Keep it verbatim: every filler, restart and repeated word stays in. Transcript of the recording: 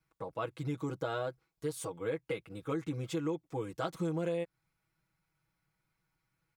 टॉपार कितें करतात तें सगळे टॅक्निकल टिमीचे लोक पळयतात खंय मरे.